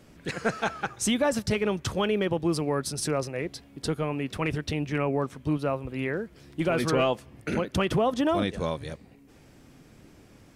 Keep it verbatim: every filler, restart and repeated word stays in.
So you guys have taken home twenty Maple Blues Awards since two thousand eight. You took home the twenty thirteen Juno Award for Blues Album of the Year. You guys twenty twelve. Were twenty twelve, Juno? twenty twelve, yep.